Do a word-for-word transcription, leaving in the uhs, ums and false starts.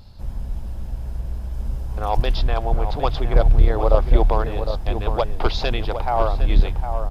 And I'll mention that when we, once we get up in the air what our fuel burn is and then what percentage of power I'm using.